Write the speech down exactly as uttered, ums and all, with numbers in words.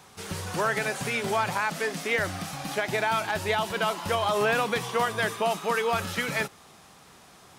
We're going to see what happens here. Check it out as the Alpha Dogs go a little bit short there. twelve forty-one shoot and